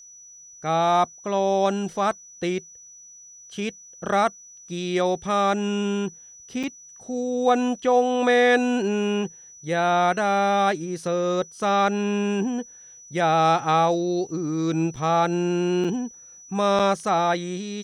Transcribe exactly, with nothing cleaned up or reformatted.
กาบกลอนฟัดติดชิดรัดเกี่ยวพันคิดควรจงเม่นอย่าได้เสิร์ชสันอย่าเอาอื่นพันมาใส่